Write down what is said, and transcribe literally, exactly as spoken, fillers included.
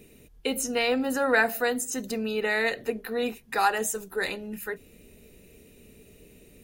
Its name is a reference to Demeter, the Greek goddess of grain and fertility.